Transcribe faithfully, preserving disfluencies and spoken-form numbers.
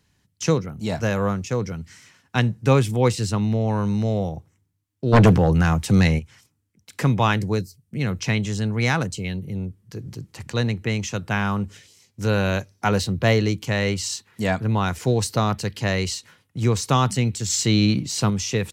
children, yeah. their own children. And those voices are more and more audible now to me, combined with, you know, changes in reality and in, in the, the, the clinic being shut down, the Alison Bailey case, yeah. the Maya Forstater case. You're starting to see some shift